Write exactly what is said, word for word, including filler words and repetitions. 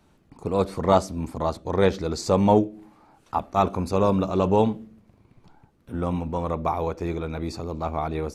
كلوت في الراس بمفراس قريش للسمو أبطالكم سلام لألبهم اللهم بمربع وتيق للنبي صلى الله عليه وسلم